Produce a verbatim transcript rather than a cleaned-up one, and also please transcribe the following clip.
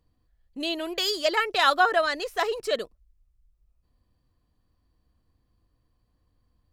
నీ నుండి ఎలాంటి అగౌరవాన్ని సహించను.